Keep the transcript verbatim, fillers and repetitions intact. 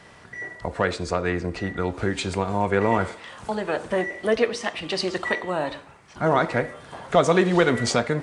operations like these and keep little pooches like Harvey alive. Oliver, the lady at reception just needs a quick word. All right, okay. Guys, I'll leave you with him for a second.